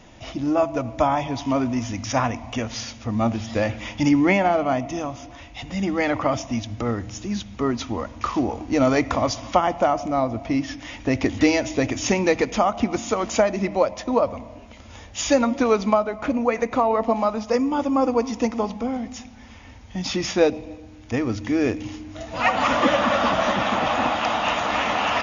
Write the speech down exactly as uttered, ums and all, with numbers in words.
He loved to buy his mother these exotic gifts for Mother's Day. And he ran out of ideals. And then he ran across these birds. These birds were cool. You know, they cost five thousand dollars a piece. They could dance, they could sing, they could talk. He was so excited he bought two of them. Sent them to his mother. Couldn't wait to call her up on Mother's Day. Mother, mother, what'd you think of those birds? And she said, they was good.